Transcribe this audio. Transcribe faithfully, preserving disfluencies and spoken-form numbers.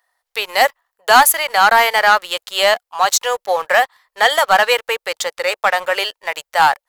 பின்னர் தாசரி நாராயணராவ் இயக்கிய மஜ்னு போன்ற நல்ல வரவேற்பை பெற்ற திரைப்படங்களில் நடித்தார்.